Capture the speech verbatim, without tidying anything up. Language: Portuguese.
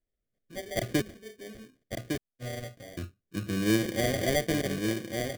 Entendeu? Ela é